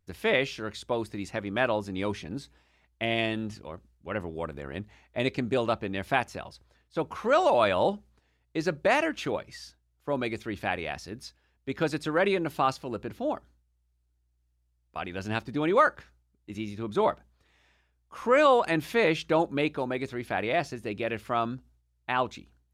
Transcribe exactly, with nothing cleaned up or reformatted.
The fish are exposed to these heavy metals in the oceans and or whatever water they're in, and it can build up in their fat cells. So krill oil is a better choice for omega three fatty acids because it's already in the phospholipid form. Body doesn't have to do any work. It's easy to absorb. Krill and fish don't make omega three fatty acids. They get it from algae.